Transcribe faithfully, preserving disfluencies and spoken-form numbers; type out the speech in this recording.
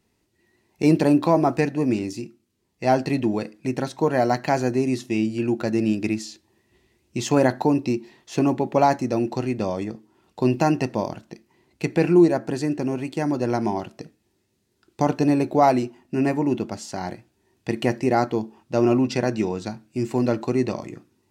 Entra in coma per due mesi e altri due li trascorre alla casa dei risvegli Luca De Nigris. I suoi racconti sono popolati da un corridoio con tante porte che per lui rappresentano il richiamo della morte, porte nelle quali non è voluto passare perché attirato da una luce radiosa in fondo al corridoio